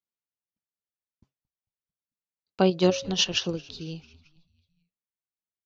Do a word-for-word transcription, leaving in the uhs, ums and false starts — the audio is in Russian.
Пойдешь на шашлыки.